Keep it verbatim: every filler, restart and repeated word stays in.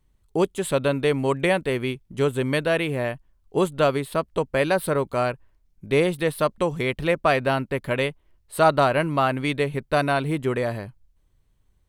ਉੱਚ ਸਦਨ ਦੇ ਮੋਢਿਆਂ ਤੇ ਵੀ ਜੋ ਜ਼ਿੰਮੇਦਾਰੀ ਹੈ, ਉਸ ਦਾ ਵੀ ਸਭ ਤੋਂ ਪਹਿਲਾ ਸਰੋਕਾਰ ਦੇਸ਼ ਦੇ ਸਭ ਤੋਂ ਹੇਠਲੇ ਪਾਏਦਾਨ ਤੇ ਖੜ੍ਹੇ ਸਾਧਾਰਣ ਮਾਨਵੀ ਦੇ ਹਿੱਤਾਂ ਨਾਲ ਹੀ ਜੁੜਿਆ ਹੈ।